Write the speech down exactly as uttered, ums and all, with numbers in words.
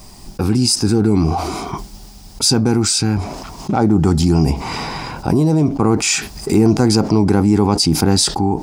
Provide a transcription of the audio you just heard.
vlízt do domu. Seberu se a jdu do dílny. Ani nevím proč, jen tak zapnu gravírovací fresku